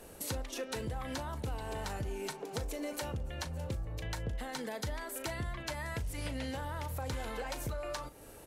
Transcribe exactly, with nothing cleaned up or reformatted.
Sweat dripping down my body, wetting it up, and I just can't get enough of your light slow.